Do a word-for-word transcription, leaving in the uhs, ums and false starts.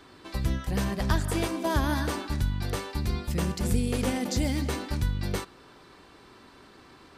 Gerade achtzehn war, führte sie der Jim.